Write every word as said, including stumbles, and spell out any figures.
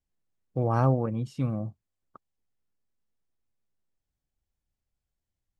Wow, buenísimo.